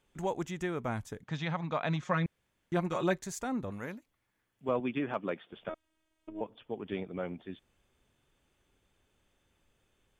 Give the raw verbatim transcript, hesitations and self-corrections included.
What would you do about it? Because you haven't got any frame. You haven't got a leg to stand on, really? Well, we do have legs to stand on. What, what we're doing at the moment is